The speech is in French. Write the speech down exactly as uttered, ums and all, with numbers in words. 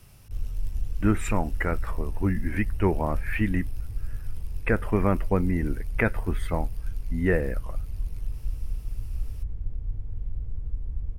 deux cent quatre rue Victorin Philippe, quatre-vingt-trois mille quatre cents Hyères